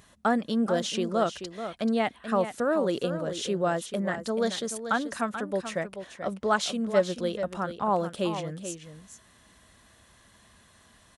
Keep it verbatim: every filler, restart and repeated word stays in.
Un-English she looked, and yet how thoroughly English she was in that delicious, uncomfortable trick of blushing vividly upon all occasions.